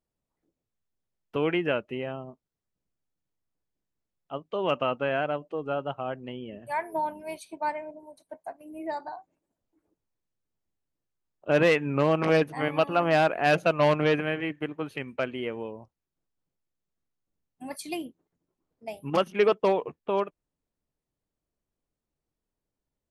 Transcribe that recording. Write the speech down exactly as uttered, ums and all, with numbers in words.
तोड़ी जाती है हाँ। अब तो बता दो यार, अब तो ज्यादा हार्ड नहीं है। यार नॉनवेज के बारे में तो मुझे पता भी नहीं ज्यादा। अरे नॉन वेज में मतलब अ, यार, ऐसा नॉन वेज में भी बिल्कुल सिंपल ही है वो। मछली। नहीं। मछली को तोड़ तोड़